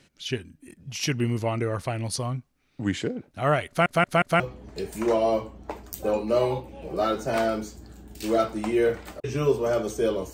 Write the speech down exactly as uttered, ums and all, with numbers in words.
Should should we move on to our final song? We should. All right. Fine, fine, fine, fine. If you all don't know, a lot of times throughout the year, Jules will have a sale on